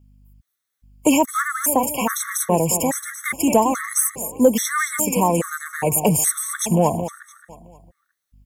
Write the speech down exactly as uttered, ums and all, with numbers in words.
They have soft water starts fifty dollars, luxurious Italian and more.